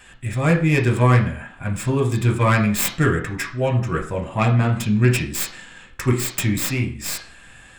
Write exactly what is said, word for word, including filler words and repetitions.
If I be a diviner, and full of the divining spirit which wandereth on high mountain ridges, twixt two seas,